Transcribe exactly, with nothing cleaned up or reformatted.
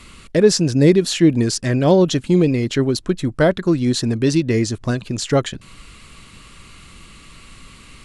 Edison's native shrewdness and knowledge of human nature was put to practical use in the busy days of plant construction.